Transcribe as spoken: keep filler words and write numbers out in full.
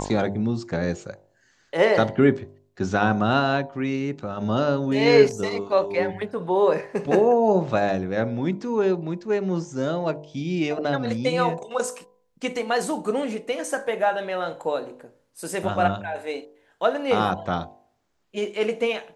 Senhora, que música é essa? Sabe É, Creep? Cause I'm a creep, I'm a sei, sei qual que é, weirdo. muito boa. Pô, velho, é muito, é muito emoção aqui, eu na Não, mas tem minha. algumas que, que tem, mas o grunge tem essa pegada melancólica, se você for parar pra Aham. ver. Olha nele, Ah, tá. e- ele tem